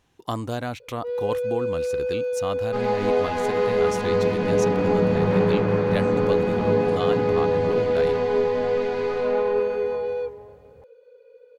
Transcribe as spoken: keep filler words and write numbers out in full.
അന്താരാഷ്ട്ര കോർഫ്ബോൾ മത്സരത്തിൽ സാധാരണയായി മത്സരത്തെ ആശ്രയിച്ച് വ്യത്യാസപ്പെടുന്ന ദൈർഘ്യത്തിൽ രണ്ട് പകുതികളോ നാല് ഭാഗങ്ങളോ ഉണ്ടായിരിക്കും.